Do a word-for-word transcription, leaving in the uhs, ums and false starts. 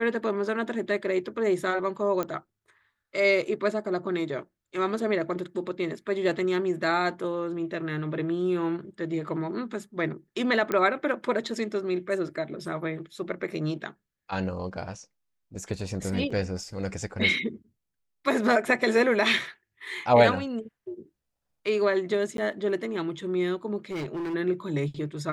pero te podemos dar una tarjeta de crédito precisada al Banco de Bogotá eh, y puedes sacarla con ella. Y vamos a mirar cuánto cupo tienes. Pues yo ya tenía mis datos, mi internet a nombre mío. Entonces dije como, "Mm, pues bueno". Y me la aprobaron, pero por ochocientos mil pesos, Carlos. O sea, fue súper pequeñita. Ah, no, gas. Es que ochocientos mil Sí, pesos, uno que se con eso. pues va, saqué el celular. Ah, Era bueno. muy... ni- e igual yo decía, yo le tenía mucho miedo como que uno en el colegio, tú